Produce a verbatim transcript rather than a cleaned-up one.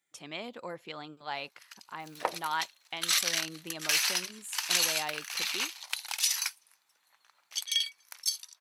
timid or feeling like I'm not entering the emotions in a way I could be.